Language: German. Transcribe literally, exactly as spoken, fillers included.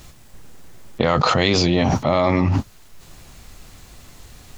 Ja, crazy. Ähm,